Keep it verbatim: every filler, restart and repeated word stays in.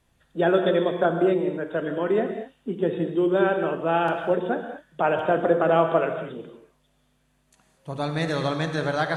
Ya lo tenemos también en nuestra memoria y que sin duda nos da fuerza para estar preparados para el futuro. Totalmente, totalmente, es verdad que